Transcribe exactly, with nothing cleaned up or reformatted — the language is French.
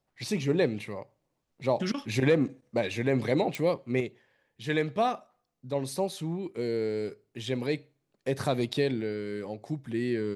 je sais que je l'aime, tu vois. Genre, Toujours? je l'aime, bah, je l'aime vraiment, tu vois, mais je l'aime pas dans le sens où euh, j'aimerais être avec elle euh, en couple et, euh,